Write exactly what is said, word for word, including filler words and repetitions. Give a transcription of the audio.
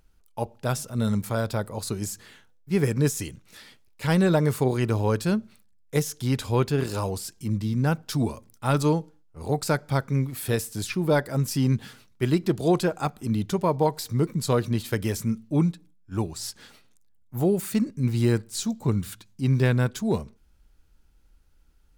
Ob das an einem Feiertag auch so ist, wir werden es sehen. Keine lange Vorrede heute. Es geht heute raus in die Natur. Also Rucksack packen, festes Schuhwerk anziehen, belegte Brote ab in die Tupperbox, Mückenzeug nicht vergessen und los. Wo finden wir Zukunft in der Natur?